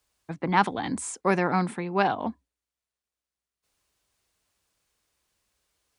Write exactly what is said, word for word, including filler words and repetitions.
of benevolence or their own free will.